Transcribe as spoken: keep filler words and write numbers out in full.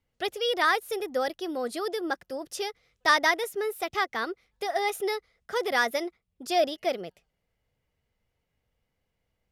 पृथ्वीराज सٕنٛدِ دورٕکہِ موٗجوٗدٕ مکتوٗب چھِ تعدادس منٛز سٮ۪ٹھاہ کم تہٕ ٲسۍ نہٕ خۄد رازن جٲری کٔرمٕتۍ۔